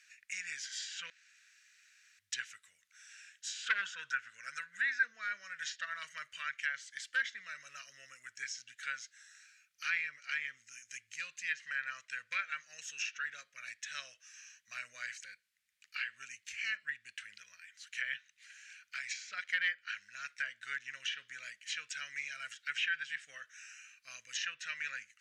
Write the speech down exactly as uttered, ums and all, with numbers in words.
It is so difficult. So, so difficult. And the reason why I wanted to start off my podcast, especially my Mana'o moment with this, is because I am I am the, the guiltiest man out there, but I'm also straight up when I tell my wife that I really can't read between the lines, okay? I suck at it. I'm not that good. You know, she'll be like, she'll tell me, and I've, I've shared this before, uh, but she'll tell me, like,